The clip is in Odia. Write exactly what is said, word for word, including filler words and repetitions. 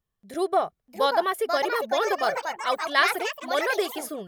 ଧ୍ରୁବ, ବଦମାସି କରିବା ବନ୍ଦ କର୍ ଆଉ କ୍ଲାସ୍‌ରେ ମନ ଦେଇକି ଶୁଣ୍।